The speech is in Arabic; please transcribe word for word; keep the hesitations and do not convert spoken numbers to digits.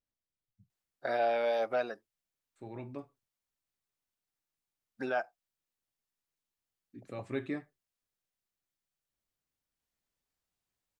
آه بلد. في أوروبا؟ لا. في أفريقيا؟